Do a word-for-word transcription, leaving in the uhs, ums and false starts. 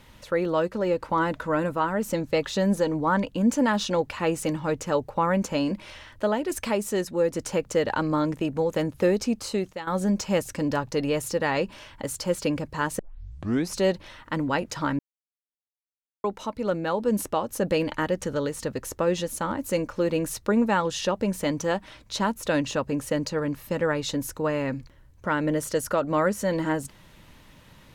Three locally acquired coronavirus infections and one international case in hotel quarantine. The latest cases were detected among the more than thirty-two thousand tests conducted yesterday as testing capacity boosted and wait time. Popular Melbourne spots have been added to the list of exposure sites, including Springvale Shopping Centre, Chadstone Shopping Centre and Federation Square. Prime Minister Scott Morrison has